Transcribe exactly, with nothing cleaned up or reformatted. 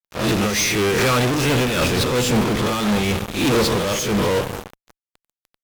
działalność w różnych wymiarze, społecznym, kulturalnym i gospodarczym, bo